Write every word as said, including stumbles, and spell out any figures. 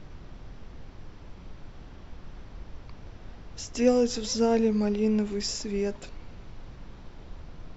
сделать в зале малиновый свет